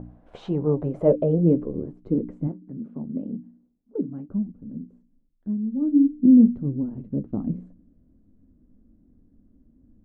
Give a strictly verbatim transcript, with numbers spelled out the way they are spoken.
If she will be so amiable as to accept them from me, with my compliments, and one little word of advice.